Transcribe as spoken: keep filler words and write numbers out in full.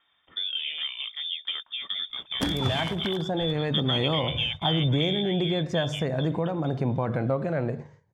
ఈ లాటిట్యూడ్స్ అనేవి ఏవైతే ఉన్నాయో అవి దేనిని ఇండికేట్ చేస్తాయి, అది కూడా మనకి ఇంపార్టెంట్. ఓకేనండి.